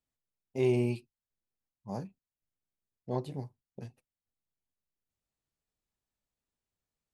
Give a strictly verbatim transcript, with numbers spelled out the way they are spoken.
Et ouais, non, dis-moi. Ouais.